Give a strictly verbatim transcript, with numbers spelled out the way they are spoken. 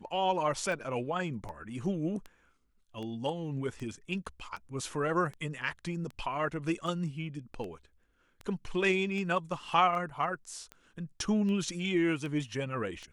all are set at a wine party, who, alone with his ink-pot, was forever enacting the part of the unheeded poet, complaining of the hard hearts and tuneless ears of his generation.